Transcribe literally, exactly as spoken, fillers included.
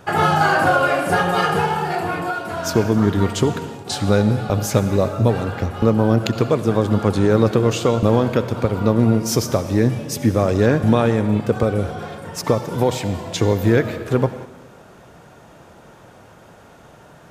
Sławomir Jurczuk, czlen ansambla Małanka. Dla Małanki to bardzo ważna podія, dlatego że Małanka тепер в новому составі співає. Маємо тепер склад вісім чоловік. Треба